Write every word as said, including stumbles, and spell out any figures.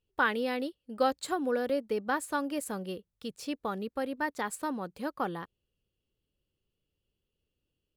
ପାଣି ଆଣି ଗଛମୂଳରେ ଦେବା ସଙ୍ଗେ ସଙ୍ଗେ କିଛି ପନିପରିବା ଚାଷ ମଧ୍ୟ କଲା ।